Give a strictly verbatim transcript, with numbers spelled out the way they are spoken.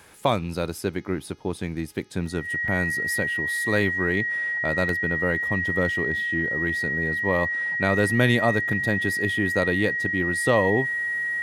funds at a civic group supporting these victims of Japan's sexual slavery. Uh, that has been a very controversial issue uh, recently as well. Now, there's many other contentious issues that are yet to be resolved.